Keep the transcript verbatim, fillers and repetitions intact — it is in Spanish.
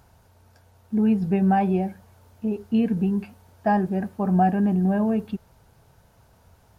Louis B. Mayer e Irving Thalberg formaron el nuevo equipo.